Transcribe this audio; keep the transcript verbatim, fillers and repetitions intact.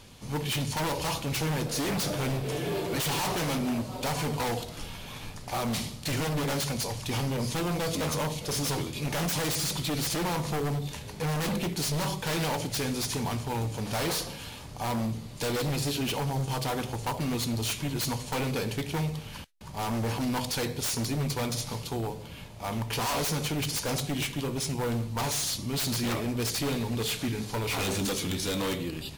wirklich in voller Pracht und Schönheit sehen zu können, welche Hardware man dafür braucht, ähm, die hören wir ganz, ganz oft. Die haben wir im Forum ganz, ganz oft. Das ist auch ein ganz heiß diskutiertes Thema im Forum. Im Moment gibt es noch keine offiziellen Systemanforderungen von D I C E. Ähm, da werden wir sicherlich auch noch ein paar Tage drauf warten müssen. Das Spiel ist noch voll in der Entwicklung. Ähm, wir haben noch Zeit bis zum siebenundzwanzigsten Oktober. Ähm, klar ist natürlich, dass ganz viele Spieler wissen wollen, was müssen sie investieren, um das Spiel in voller Schale zu. Alle sind natürlich sehr neugierig.